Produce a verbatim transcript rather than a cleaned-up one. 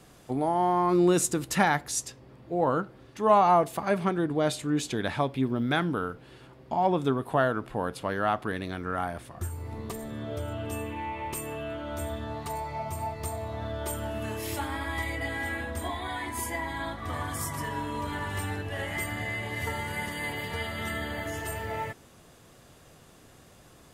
a long list of text, or draw out five hundred West Rooster to help you remember all of the required reports while you're operating under I F R.